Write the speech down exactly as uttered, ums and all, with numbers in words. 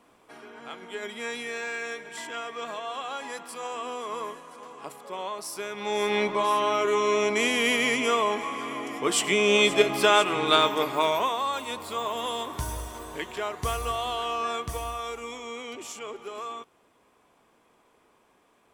هم گریه شبهای تو هفت آسمون بارونی و خشکیده تر لبهای تو کربلا بارون شد.